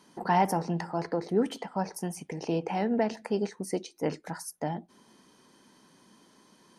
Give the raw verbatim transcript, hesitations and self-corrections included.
гай зовлон тохиолдвол юу ч тохиолдсон сэтгэлээ тайван байлгахыг л хүсэж залбирах ёстой.